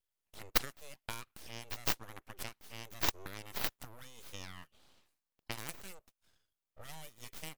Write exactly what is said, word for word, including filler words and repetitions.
Kentucky at Kansas. We're going to project Kansas minus three here. And I think, well, you can't